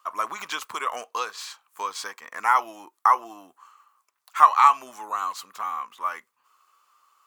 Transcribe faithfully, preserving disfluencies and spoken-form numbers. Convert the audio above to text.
like we can just put it on us for a second, and I will, I will, how I move around sometimes. Like